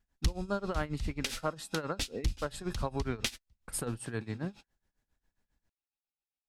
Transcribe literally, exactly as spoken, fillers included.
Ve onları da aynı şekilde karıştırarak ilk başta bir kavuruyorum. Kısa bir süreliğine.